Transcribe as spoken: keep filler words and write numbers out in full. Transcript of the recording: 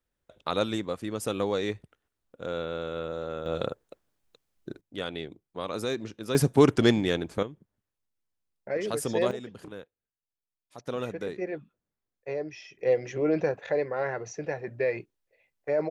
على اللي يبقى فيه مثلا اللي هو ايه، آه يعني مع زي مش زي سبورت مني، يعني انت فاهم. مش ايوه حاسس بس هي الموضوع ممكن هيقلب بخناق حتى لو مش انا فكره هتضايق. تقلب. هي مش هي مش بقول انت هتتخانق معاها، بس انت هتتضايق. هي